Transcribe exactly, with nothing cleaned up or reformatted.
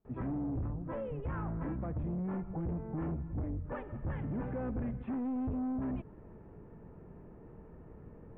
O patinho, quen, quen, quen, e o cabritinho.